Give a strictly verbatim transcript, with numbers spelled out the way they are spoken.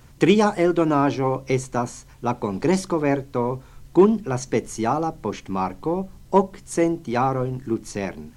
Tria eldonaĵo estas la kongreskoverto kun la speciala poŝtmarko okcent jarojn Lucern.